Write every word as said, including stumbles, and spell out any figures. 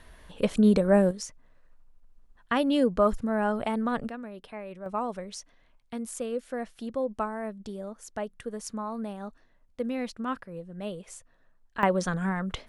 if need arose. I knew both Moreau and Montgomery carried revolvers, and save for a feeble bar of deal spiked with a small nail, the merest mockery of a mace, I was unarmed.